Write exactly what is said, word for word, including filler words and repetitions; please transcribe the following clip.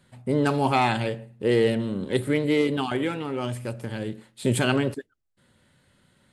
innamorare e, e quindi no, io non lo riscatterei, sinceramente.